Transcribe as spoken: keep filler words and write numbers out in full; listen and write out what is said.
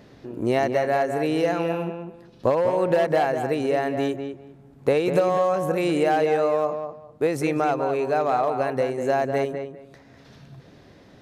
Nya dada sriyang Bodada sriyandi Teito sriyayo Pesima boi gaba ogandai zadai